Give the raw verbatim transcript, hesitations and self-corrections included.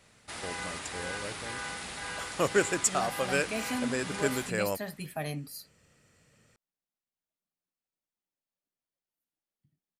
pulled my tail, I think, over the top of it. I made the pin the tail. Diferents.